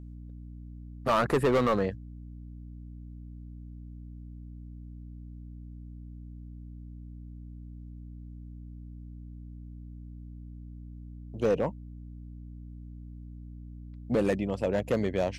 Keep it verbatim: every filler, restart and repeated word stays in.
No, anche secondo me. Vero? Bella i dinosauri, anche a me piace.